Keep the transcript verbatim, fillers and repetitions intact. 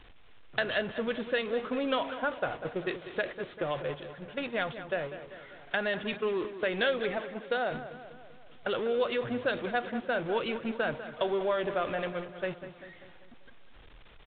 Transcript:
And, and so we're just saying, well, can we not have that because it's sexist garbage, it's completely out of date. And then people say, no, we have concerns. And like, well, what are your concerns? We have concerns. What are your concerns? Oh, we're worried about men and women places.